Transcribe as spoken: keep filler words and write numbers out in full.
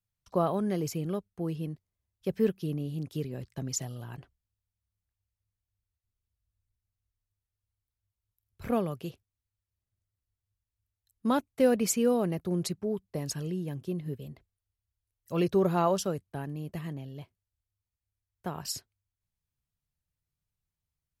uskoa onnellisiin loppuihin ja pyrkii niihin kirjoittamisellaan. Prologi. Matteo di Sione tunsi puutteensa liiankin hyvin. Oli turhaa osoittaa niitä hänelle. Taas.